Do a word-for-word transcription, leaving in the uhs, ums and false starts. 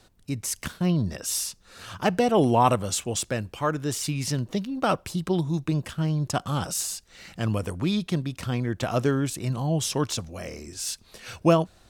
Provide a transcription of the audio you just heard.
It's kindness. I bet a lot of us will spend part of this season thinking about people who've been kind to us, and whether we can be kinder to others in all sorts of ways. Well,